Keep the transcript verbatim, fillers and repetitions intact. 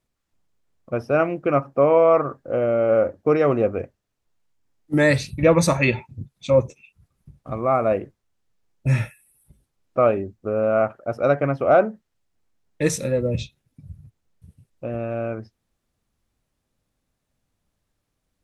بس انا ممكن اختار آه كوريا واليابان. ماشي، إجابة صحيحة. شاطر. الله عليا. طيب آه اسالك انا سؤال. اسأل يا باشا. آه